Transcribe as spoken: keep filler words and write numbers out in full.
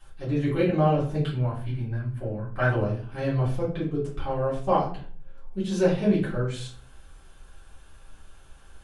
I did a great amount of thinking while feeding them, for, by the way, I am afflicted with the power of thought, which is a heavy curse.